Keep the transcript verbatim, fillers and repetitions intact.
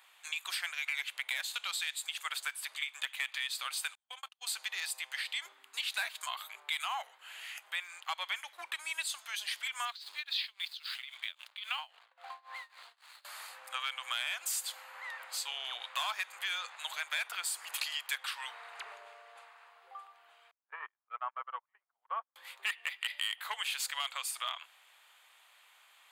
Nico scheint regelrecht begeistert, dass er jetzt nicht mehr das letzte Glied in der Kette ist. Als dein Obermatrose wird er es dir bestimmt nicht leicht machen. Genau. Wenn, aber wenn du gute Miene zum bösen Spiel machst, wird es schon nicht so schlimm werden. Genau. Na, wenn du meinst. So, da hätten wir noch ein weiteres Mitglied der Crew. Hey, dein Name wird doch Link, oder? Komisches Gewand hast du da an.